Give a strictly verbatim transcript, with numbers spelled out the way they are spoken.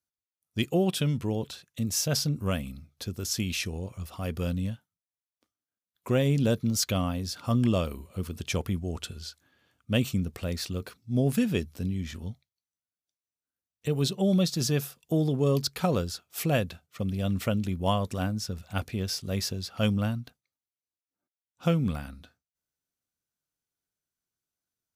The autumn brought incessant rain to the seashore of Hibernia. Grey leaden skies hung low over the choppy waters, making the place look more vivid than usual. It was almost as if all the world's colours fled from the unfriendly wildlands of Appius Lacer's homeland. Homeland.